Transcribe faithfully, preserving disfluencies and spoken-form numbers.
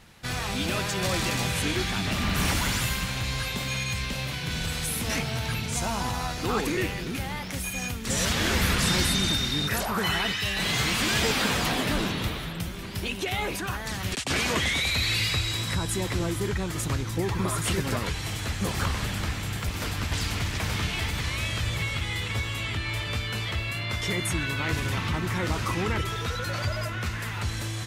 命乞いでもするかね。さあどう出る？覚悟がある。いけ！活躍はイゼルカント様に報告させてもらおう。決意のない者が歯向かえばこうなる。